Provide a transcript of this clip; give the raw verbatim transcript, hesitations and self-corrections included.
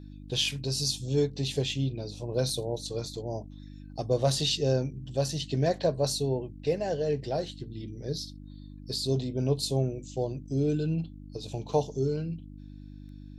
Das, das ist wirklich verschieden, also von Restaurant zu Restaurant. Aber was ich, äh, was ich gemerkt habe, was so generell gleich geblieben ist, ist so die Benutzung von Ölen, also von Kochölen.